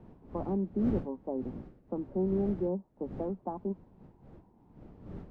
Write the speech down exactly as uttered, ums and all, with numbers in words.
for unbeatable savings, from premium gifts to show-stopping